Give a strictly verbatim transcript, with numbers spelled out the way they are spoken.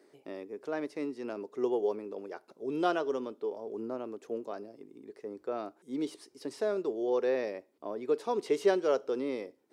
예, 그 클라이밋 체인지나 뭐 글로벌 워밍 너무 약간 온난화 그러면 또 어, 온난화면 좋은 거 아니야 이렇게 되니까 이미 이천십사 년도 오월에 어, 이걸 처음 제시한 줄 알았더니